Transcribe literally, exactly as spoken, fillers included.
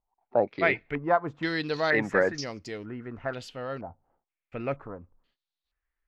Thank you. Wait, but that was during the Ryan Sessegnon deal, leaving Hellas Verona for Lokeren.